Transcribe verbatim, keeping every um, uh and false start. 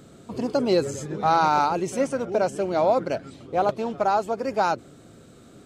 trinta meses. A, a licença de operação e a obra, ela tem um prazo agregado.